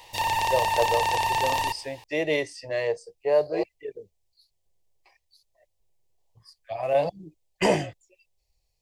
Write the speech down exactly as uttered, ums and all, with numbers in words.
Então, cada um tá cuidando do seu interesse, né? Essa que é a doideira. Os caras